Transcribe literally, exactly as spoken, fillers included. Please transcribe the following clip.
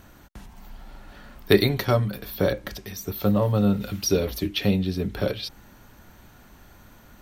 The income effect is the phenomenon observed through changes in purchasing power.